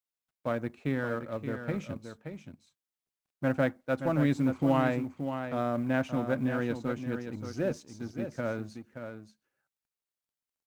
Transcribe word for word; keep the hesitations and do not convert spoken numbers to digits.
by the care, by the of, care their patients. of their patients. Matter of fact, that's Matter one fact, reason that's why, one reason why um, National uh, Veterinary National Associates exists, exists is because, because